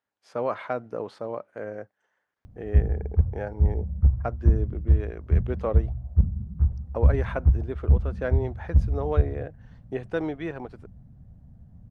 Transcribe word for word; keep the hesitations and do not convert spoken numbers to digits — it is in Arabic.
سواء حد أو سواء آآ يعني حد ب ب بيطري أو أي حد ليه في القطط يعني بحيث إن هو ي يهتم بيها ما تت